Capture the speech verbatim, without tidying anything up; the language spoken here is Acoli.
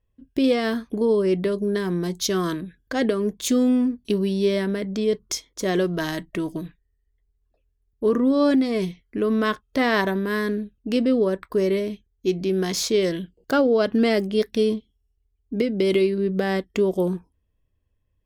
Peya gur i dog nam macon ka dong cung i wi yeya madit calo bar tuku. Orwone lumak tara man gibi wot kwede i di Marshel ka wot me agiki bibedo i wi bar tuku.